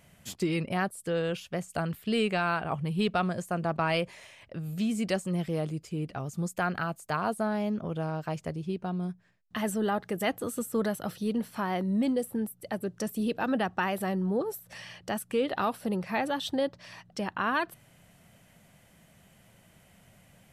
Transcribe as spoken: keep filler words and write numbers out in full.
stehen Ärzte, Schwestern, Pfleger, auch eine Hebamme ist dann dabei. Wie sieht das in der Realität aus? Muss da ein Arzt da sein oder reicht da die Hebamme? Also laut Gesetz ist es so, dass auf jeden Fall mindestens, also dass die Hebamme dabei sein muss. Das gilt auch für den Kaiserschnitt. Der Arzt